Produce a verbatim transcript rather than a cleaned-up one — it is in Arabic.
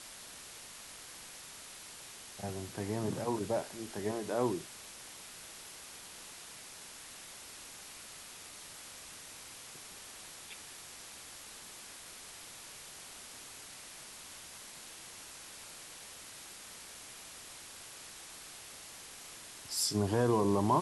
لا، ده انت جامد قوي بقى، انت جامد قوي. السنغال ولا مصر؟